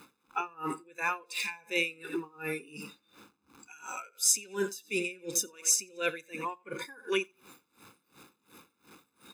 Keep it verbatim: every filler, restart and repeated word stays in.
um, without having my uh, sealant being able to like seal everything off. But apparently